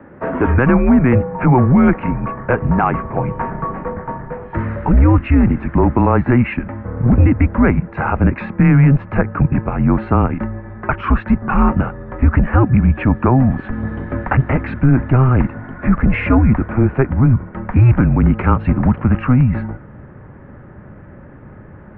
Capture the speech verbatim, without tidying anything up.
the men and women who are working at knife point. On your journey to globalization, wouldn't it be great to have an experienced tech company by your side? A trusted partner who can help you reach your goals? An expert guide who can show you the perfect route, even when you can't see the wood for the trees?